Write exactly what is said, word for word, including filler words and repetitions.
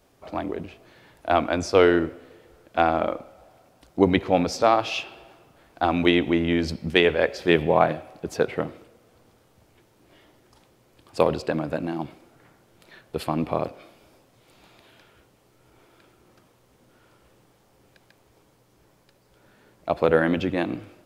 language. Um, and so uh, when we call moustache, um, we, we use v of x, v of y, et cetera. So I'll just demo that now, the fun part. Upload our image again.